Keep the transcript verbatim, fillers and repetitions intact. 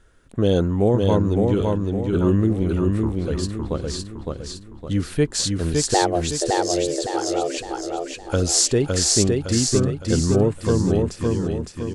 Man, more Man, harm than more good. Harm than good. Removing and removing place to place to place. You fix, you fix, as stakes sink deeper and more firmly.